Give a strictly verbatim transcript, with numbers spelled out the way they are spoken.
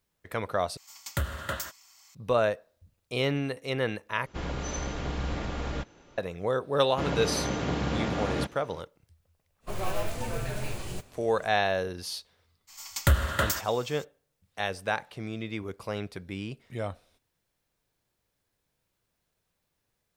I come across it. But in in an act setting where, where a lot of this viewpoint is prevalent, for as intelligent as that community would claim to be, yeah,